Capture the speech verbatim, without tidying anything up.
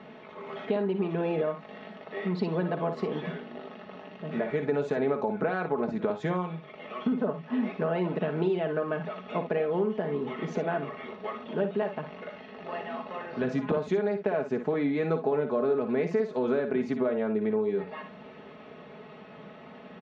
que han disminuido un cincuenta por ciento. ¿La gente no se anima a comprar por la situación? No, no entran, miran nomás, o preguntan y, y se van. No hay plata. ¿La situación esta se fue viviendo con el correr de los meses o ya de principio de año han disminuido?